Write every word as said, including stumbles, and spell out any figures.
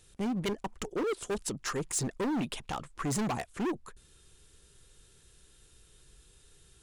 They've been up to all sorts of tricks and only kept out of prison by a fluke.